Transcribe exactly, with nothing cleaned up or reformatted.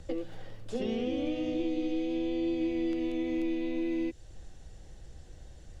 T